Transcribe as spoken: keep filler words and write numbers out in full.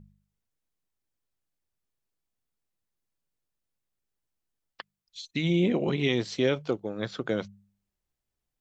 Sí, oye, es cierto, con eso que